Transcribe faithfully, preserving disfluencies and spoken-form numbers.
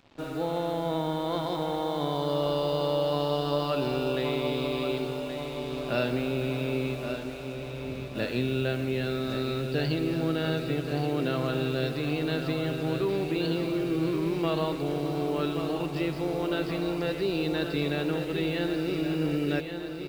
الضالين آمين لئن لم ينته المنافقون والذين في قلوبهم مرض والمرجفون في المدينة لنغرينك